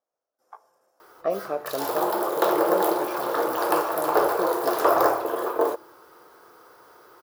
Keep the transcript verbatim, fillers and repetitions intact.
Ein paar Krempler und ein häufiger Schrank im Spielstand fünfzig Euro.